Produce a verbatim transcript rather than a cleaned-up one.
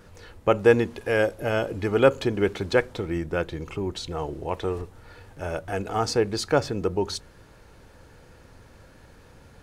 But then it uh, uh, developed into a trajectory that includes now water, uh, and as I discuss in the books,